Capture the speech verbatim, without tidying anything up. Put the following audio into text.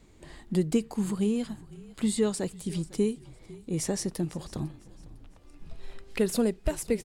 de découvrir plusieurs activités, et ça c'est important. Quelles sont les perspectives